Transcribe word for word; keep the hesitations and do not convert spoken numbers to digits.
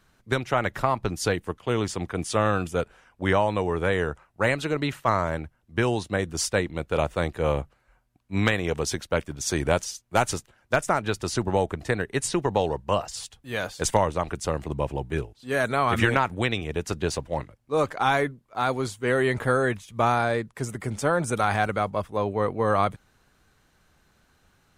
them trying to compensate for clearly some concerns that we all know are there. Rams are going to be fine. Bills made the statement that I think uh, many of us expected to see. That's that's a, that's not just a Super Bowl contender. It's Super Bowl or bust. Yes, as far as I'm concerned for the Buffalo Bills. Yeah, no. I if mean, you're not winning it, it's a disappointment. Look, I I was very encouraged by because the concerns that I had about Buffalo were were.